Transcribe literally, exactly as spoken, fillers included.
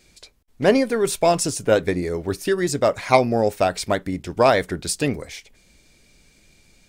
Many of the responses to that video were theories about how moral facts might be derived or distinguished.